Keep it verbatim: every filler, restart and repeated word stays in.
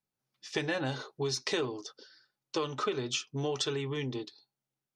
Finnenech was killed, Donquillage mortally wounded.